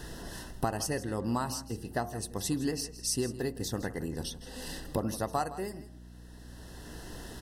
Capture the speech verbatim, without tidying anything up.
para ser lo más eficaces posibles siempre que son requeridos. Por nuestra parte,